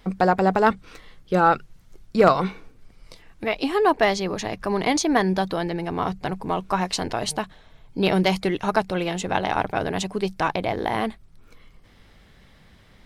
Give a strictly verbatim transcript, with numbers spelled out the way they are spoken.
pälä, pälä, pälä. Ja joo. Okei, ihan nopea sivuseikka. Mun ensimmäinen tatuointi, minkä mä oon ottanut, kun mä oon ollut kahdeksantoista, niin on tehty, hakattu liian syvälle ja arpeutunut ja se kutittaa edelleen.